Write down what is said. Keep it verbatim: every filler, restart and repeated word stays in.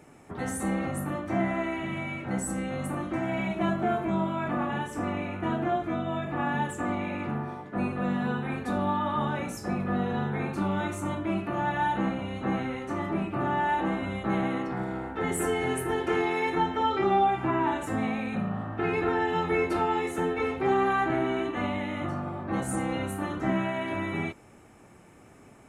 This is the day, this is the day that the Lord has made, that the Lord has made. We will rejoice, we will rejoice and be glad in it, and be glad in it. This is the day that the Lord has made. We will rejoice and be glad in it. This is the day.